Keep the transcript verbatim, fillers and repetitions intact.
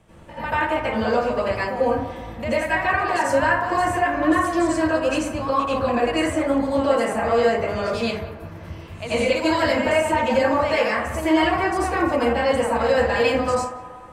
Parque Tecnológico de Cancún, destacaron que la ciudad puede ser más que un centro turístico y convertirse en un punto de desarrollo de tecnología. El directivo de la empresa, Guillermo Ortega, señaló que buscan fomentar el desarrollo de talentos